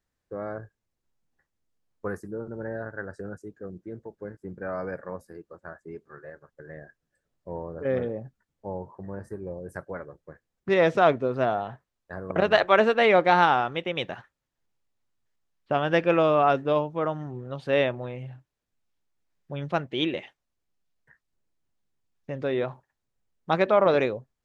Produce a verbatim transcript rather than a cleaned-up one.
todas, por decirlo de una manera, relación así que un tiempo, pues siempre va a haber roces y cosas así, problemas, peleas, o, de acuerdo, Eh, o ¿cómo decirlo? Desacuerdos, pues. sí, exacto, o sea. Es algo Por eso te, normal. por eso te digo que, ajá, mitad y mitad. Solamente que los dos fueron, no sé, muy, muy infantiles, siento yo. Más que todo Rodrigo.